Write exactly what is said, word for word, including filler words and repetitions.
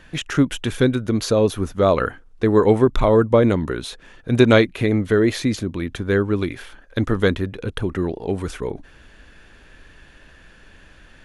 These troops defended themselves with valor. They were overpowered by numbers, and the night came very seasonably to their relief, and prevented a total overthrow.